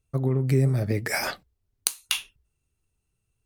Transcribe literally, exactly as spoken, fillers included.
Amagulu g'emabega.